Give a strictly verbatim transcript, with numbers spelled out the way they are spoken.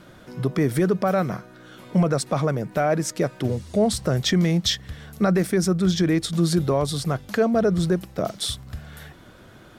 do P V do Paraná, uma das parlamentares que atuam constantemente na defesa dos direitos dos idosos na Câmara dos Deputados.